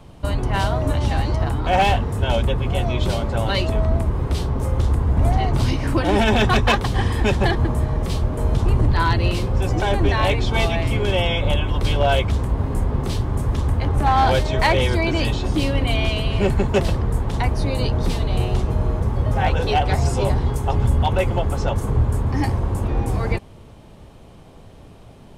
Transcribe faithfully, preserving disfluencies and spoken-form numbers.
Show and tell? Not show and tell. Uh, no, definitely can't do show and tell on like, YouTube. Like, what is He's nodding. Just He's type in X-rated Q and A and it'll be like, it's all what's your favorite position? Q and A. X-rated Q and A by Keith Garcia. I'll, I'll make them up myself.